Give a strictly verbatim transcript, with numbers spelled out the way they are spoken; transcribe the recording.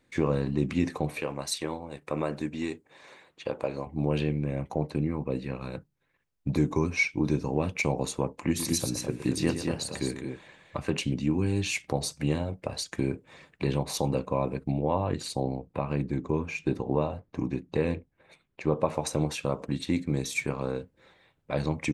sur euh, les biais de confirmation et pas mal de biais. Tu vois, par exemple, moi j'aime un contenu, on va dire, euh, de gauche ou de droite, j'en reçois plus et ça me fait plaisir parce que, en fait, je me dis, ouais, je pense bien parce que les gens sont d'accord avec moi, ils sont pareils de gauche, de droite ou de tel. Tu vois, pas forcément sur la politique, mais sur, euh, par exemple, tu